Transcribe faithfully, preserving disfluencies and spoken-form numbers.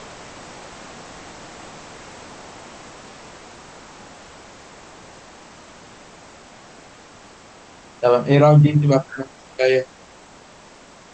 تمام، ايه رايك دي تبقى في الجايه؟